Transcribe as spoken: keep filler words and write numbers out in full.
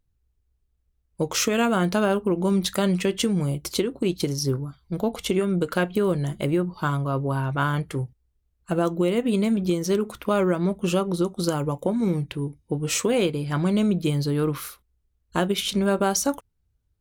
Okushwera abantu abarikuruga omu kika nikyo kimwe tikirikwikirizibwa nk'oku kiri omu bika byona eby'obuhangwa bw'abantu. Abagwera baine emigyenzo erikutwarwamu okujaguza okuzaarwa kw'omuntu, obushwere hamwe n'emigyenzo y'orufu. Abaishiki nibabaasa